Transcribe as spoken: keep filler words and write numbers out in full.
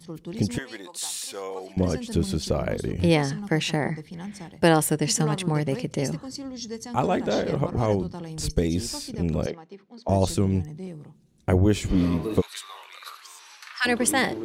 contributed so much to society. Yeah, for sure. But also there's so much more they could do. I like that, how, how space and like awesome. I wish we focused more on Earth. one hundred percent.